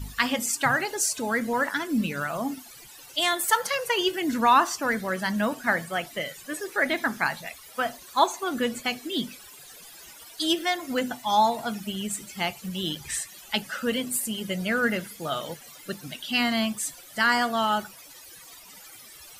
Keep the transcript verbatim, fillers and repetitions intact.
I had started a storyboard on Miro, and sometimes I even draw storyboards on note cards like this. This is for a different project, but also a good technique. Even with all of these techniques, I couldn't see the narrative flow with the mechanics, dialogue.